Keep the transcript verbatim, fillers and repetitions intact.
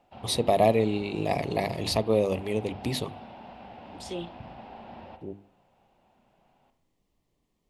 O separar el, la- la- el saco de dormir del piso. Sí.